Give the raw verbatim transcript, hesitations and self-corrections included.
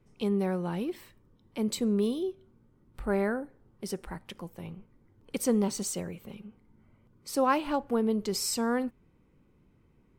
in their life. And to me, prayer is a practical thing. It's a necessary thing. So I help women discern